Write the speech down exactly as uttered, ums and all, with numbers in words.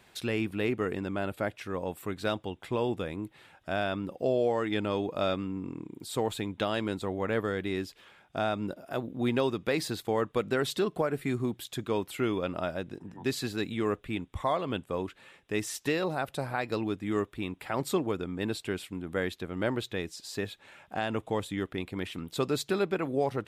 slave labor in the manufacture of, for example, clothing, um, or, you know, um, sourcing diamonds or whatever it is. Um, we know the basis for it, but there are still quite a few hoops to go through. And I, this is the European Parliament vote. They still have to haggle with the European Council, where the ministers from the various different member states sit, and, of course, the European Commission. So there's still a bit of water